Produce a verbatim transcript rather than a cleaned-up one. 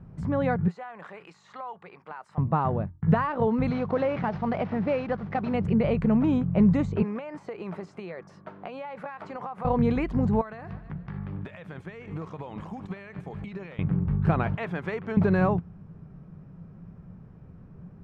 zes miljard bezuinigen is slopen in plaats van bouwen. Daarom willen je collega's van de F N V dat het kabinet in de economie en dus in mensen investeert. En jij vraagt je nog af waarom je lid moet worden? De F N V wil gewoon goed werk voor iedereen. Ga naar f n v punt n l